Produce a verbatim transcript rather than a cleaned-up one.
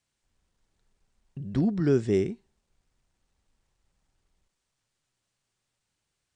W